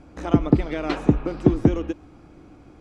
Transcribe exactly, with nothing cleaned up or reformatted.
خرامة كين غير راسي بنتو زيرو